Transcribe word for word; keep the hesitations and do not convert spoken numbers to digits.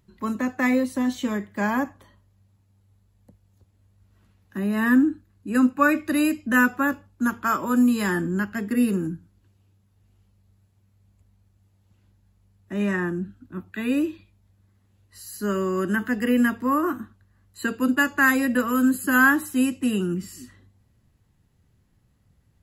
Punta tayo sa shortcut. Ayan. Yung portrait dapat naka-on yan, naka-green. Ayan. Okay. So, naka-green na po. So, punta tayo doon sa settings.